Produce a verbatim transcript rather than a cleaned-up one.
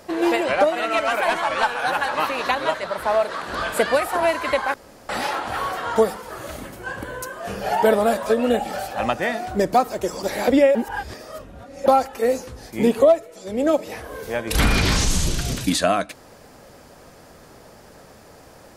Pero, pero, ¿qué pasa? Relaja, relaja, relaja, sí, cálmate, por favor. ¿Se puede saber qué te pasa? Pues... Perdona, estoy muy nervioso. Cálmate. Me pasa que Jorge Javier Vázquez ¿Sí? dijo esto de mi novia. ¿Qué ha dicho? Isaac.